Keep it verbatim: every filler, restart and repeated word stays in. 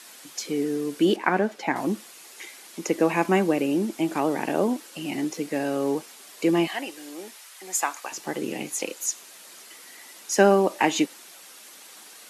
to be out of town and to go have my wedding in Colorado and to go do my honeymoon in the southwest part of the United States. So as you